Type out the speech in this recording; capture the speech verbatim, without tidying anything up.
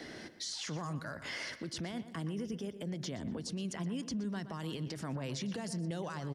stronger, which meant I needed to get in the gym, which means I needed to move my body in different ways. You guys know I